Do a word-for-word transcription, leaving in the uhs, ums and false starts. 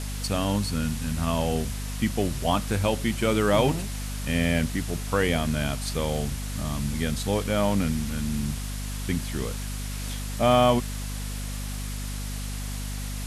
sounds and, and how people want to help each other out, mm-hmm. and people prey on that. So um, again, slow it down and, and think through it. Uh,